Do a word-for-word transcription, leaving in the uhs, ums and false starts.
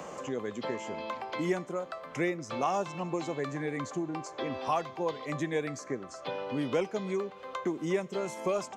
Ministry of Education. eYantra trains large numbers of engineering students in hardcore engineering skills. We welcome you to eYantra's first